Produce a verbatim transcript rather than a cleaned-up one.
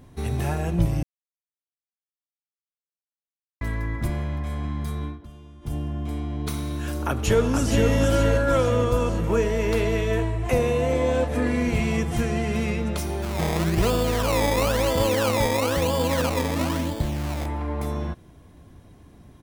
And I need I've chosen a road where everything's wrong.